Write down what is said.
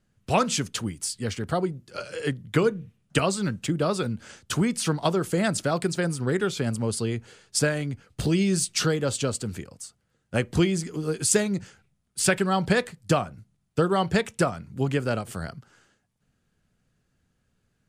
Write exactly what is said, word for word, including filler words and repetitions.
bunch of tweets yesterday, probably a good dozen or two dozen tweets from other fans, Falcons fans and Raiders fans mostly, saying, please trade us Justin Fields. Like, please, saying second round pick, done. Third round pick, done. We'll give that up for him.